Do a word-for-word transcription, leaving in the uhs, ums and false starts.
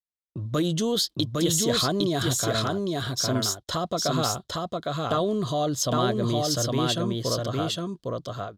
बैजूस् इत्यस्य हान्यः कारणात् संस्थापकः टौन् हाल् समागमे सर्वेषां पुरतः